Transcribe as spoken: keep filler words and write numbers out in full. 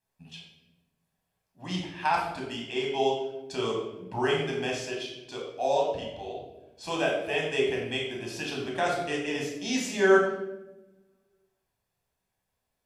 We have to be able to bring the message to all people so that then they can make the decision, because it, it is easier